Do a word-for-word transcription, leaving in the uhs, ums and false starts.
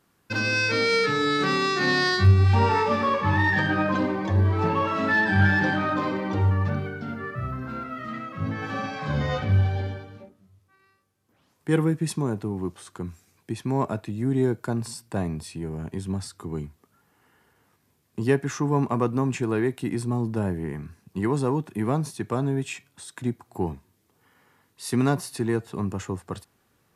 Первое письмо этого выпуска. Письмо от Юрия Константьева из Москвы. Я пишу вам об одном человеке из Молдавии. Его зовут Иван Степанович Скрипко. С семнадцати лет он пошел в партизаны.